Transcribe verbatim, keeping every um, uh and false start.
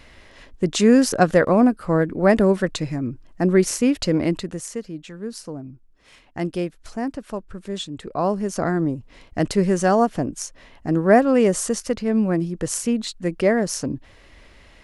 The Jews of their own accord went over to him, and received him into the city Jerusalem, and gave plentiful provision to all his army, and to his elephants, and readily assisted him when he besieged the garrison.